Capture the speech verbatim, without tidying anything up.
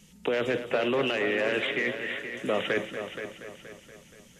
puede afectarlo, la idea es que lo afecte.